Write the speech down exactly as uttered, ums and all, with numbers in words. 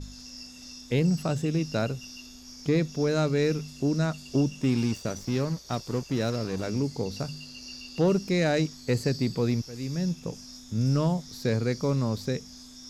en facilitar que pueda haber una utilización apropiada de la glucosa, porque hay ese tipo de impedimento. No se reconoce